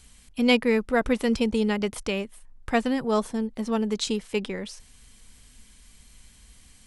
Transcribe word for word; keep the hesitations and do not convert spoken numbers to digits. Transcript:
In a group representing the United States, President Wilson is one of the chief figures.